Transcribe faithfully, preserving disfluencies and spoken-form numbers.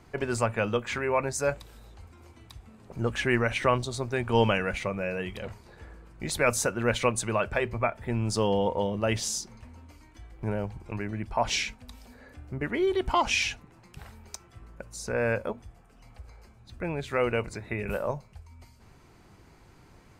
Maybe there's like a luxury one, is there? Luxury restaurant or something? Gourmet restaurant there, there you go. You used to be able to set the restaurant to be like paper napkins or, or lace, you know, and be really posh. And be really posh. Let's, uh, oh. Let's bring this road over to here a little.